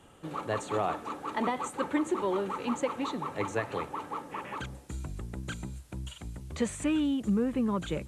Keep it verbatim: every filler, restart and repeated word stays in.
That's right. And that's the principle of insect vision. Exactly. To see moving objects